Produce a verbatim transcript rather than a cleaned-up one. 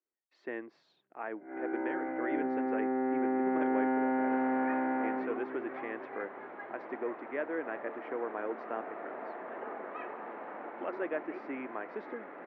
since I have been married, or even since I even knew my wife for that matter. And so this was a chance for us to go together, and I got to show her my old stomping grounds. Plus I got to see my sister